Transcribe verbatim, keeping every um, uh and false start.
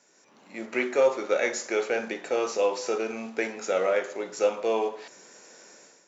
you break off with your ex-girlfriend because of certain things ah right for example